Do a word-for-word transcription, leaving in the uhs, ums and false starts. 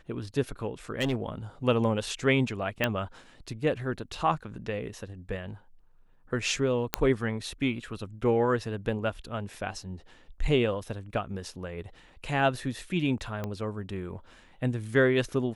It was difficult for anyone, let alone a stranger like Emma, to get her to talk of the days that had been. Her shrill, quavering speech was of doors that had been left unfastened, pails that had got mislaid, calves whose feeding time was overdue, and the various little